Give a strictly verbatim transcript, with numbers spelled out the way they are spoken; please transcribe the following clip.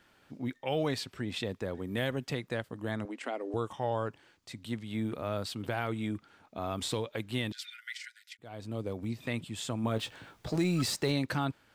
We always appreciate that. We never take that for granted. We try to work hard to give you uh, some value. Um, so again, just want to make sure that you guys know that we thank you so much. Please stay in contact.